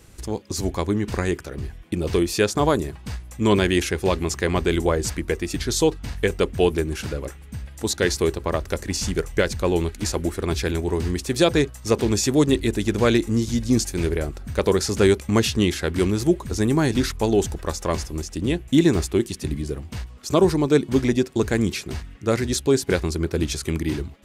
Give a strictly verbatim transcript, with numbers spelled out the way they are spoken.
звуковыми проекторами. И на то и все основания. Но новейшая флагманская модель уай эс пи пять тысяч шестьсот — это подлинный шедевр. Пускай стоит аппарат как ресивер, пять колонок и сабвуфер начального уровня вместе взятые, зато на сегодня это едва ли не единственный вариант, который создает мощнейший объемный звук, занимая лишь полоску пространства на стене или на стойке с телевизором. Снаружи модель выглядит лаконично, даже дисплей спрятан за металлическим грилем.